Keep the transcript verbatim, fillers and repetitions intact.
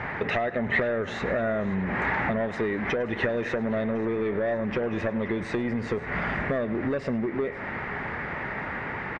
attacking players, um, and obviously Georgie Kelly's someone I know really well, and Georgie's having a good season. So, no, listen, we. we